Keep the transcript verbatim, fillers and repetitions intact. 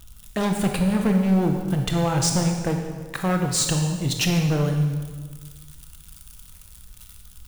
Elphick never knew until last night that Cardlestone is Chamberlain.